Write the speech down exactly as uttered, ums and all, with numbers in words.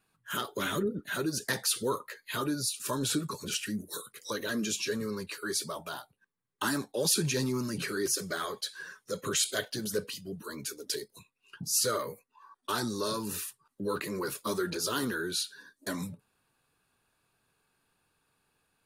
how, how, do, how does X work? How does pharmaceutical industry work? Like, I'm just genuinely curious about that. I am also genuinely curious about the perspectives that people bring to the table. So I love working with other designers and